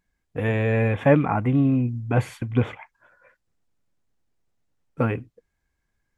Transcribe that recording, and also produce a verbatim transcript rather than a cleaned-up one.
آه، فاهم، قاعدين بس بنفرح. طيب.